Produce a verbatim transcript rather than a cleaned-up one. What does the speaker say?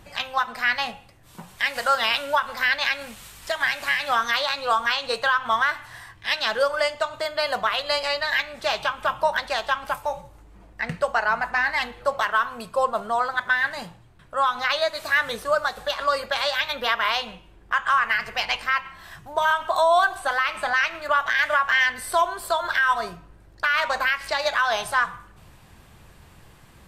Anh ngoạm khán này. Anh phải đôi ngày anh ngoạm khán này anh. Chắc mà anh tha nhỏ ngay anh nhỏ ngay anh vậy tròn mong á. Anh nhà rương lên trong tên đây là bảy lên ấy nó anh trẻ trong cho cô anh trẻ trong cho cô. Anh tụp bà rõm mặt bán này anh tụp bà rõm mì côn bầm nô lên mặt bán này. Rồi ngay thì tha mình xuôi mà vẽ lôi vẽ anh anh vẽ vậy anh. Ất ỏ nà cho vẽ đây khát. Bong ôn xả lánh xả lánh rộp an rộp an xôm xôm ỏi. Tai bờ thác chơi rất ỏi hay sao?